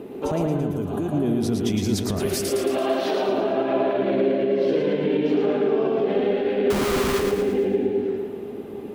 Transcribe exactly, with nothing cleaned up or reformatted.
Claiming of the good news of Jesus Christ.